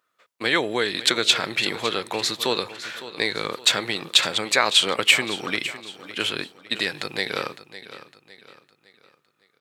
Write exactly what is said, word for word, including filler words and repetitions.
没有为这个产品或者公司做的那个产品产生价值而去努力，就是一点的那个那个。